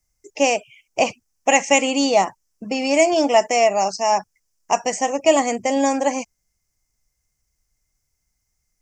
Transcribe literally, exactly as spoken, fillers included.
que es, preferiría vivir en Inglaterra, o sea, a pesar de que la gente en Londres